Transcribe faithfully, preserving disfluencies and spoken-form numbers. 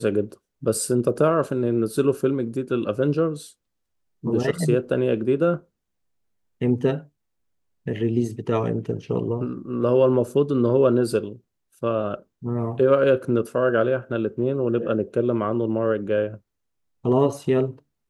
جدا. بس انت تعرف ان ينزلوا فيلم جديد للافنجرز والله. بشخصيات تانية جديدة، امتى الريليز بتاعه؟ امتى ان شاء الله؟ اللي هو المفروض ان هو نزل. فا اه ايه رأيك نتفرج عليه احنا الاتنين ونبقى نتكلم عنه المرة الجاية؟ خلاص يلا.